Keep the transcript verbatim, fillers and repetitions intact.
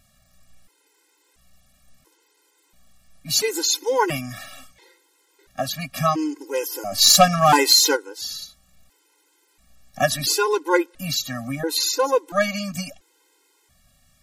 You see, this morning, as we come with a sunrise service, as we celebrate Easter, we are celebrating the